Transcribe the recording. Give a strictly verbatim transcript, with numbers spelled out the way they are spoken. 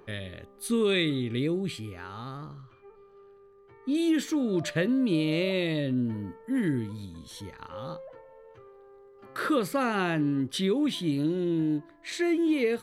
呃，醉流霞，一树沉眠日已斜。客散酒醒深夜